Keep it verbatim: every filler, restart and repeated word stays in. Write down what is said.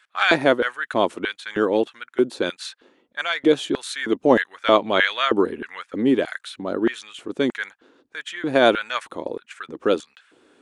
I have every confidence in your ultimate good sense, and I guess you'll see the point without my elaborating with the meat axe my reasons for thinking that you've had enough college for the present.